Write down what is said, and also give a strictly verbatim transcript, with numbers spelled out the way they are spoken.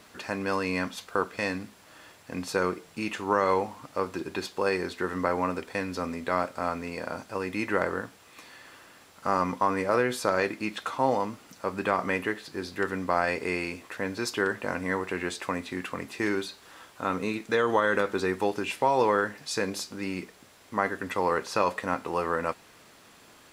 ten milliamps per pin, and so each row of the display is driven by one of the pins on the dot on the uh, L E D driver. Um, on the other side, each column of the dot matrix is driven by a transistor down here, which are just twenty-two twenty-twos. Um, they're wired up as a voltage follower since the microcontroller itself cannot deliver enough.